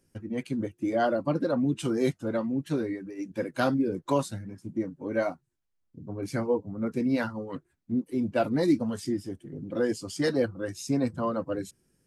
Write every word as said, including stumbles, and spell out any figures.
tenías que investigar. Aparte era mucho de esto, era mucho de, de intercambio de cosas en ese tiempo. Era, como decías vos, como no tenías como internet y como decís, este, en redes sociales recién estaban apareciendo.